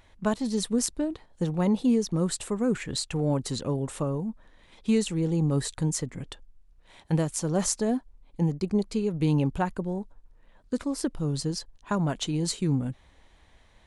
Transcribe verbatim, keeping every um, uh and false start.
But it is whispered that when he is most ferocious towards his old foe, he is really most considerate, and that Celesta, in the dignity of being implacable, little supposes how much he is humoured.